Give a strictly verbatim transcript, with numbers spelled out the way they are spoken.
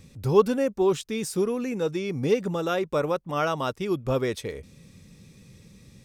ધોધને પોષતી સુરુલી નદી મેઘમલાઈ પર્વતમાળામાંથી ઉદ્ભવે છે.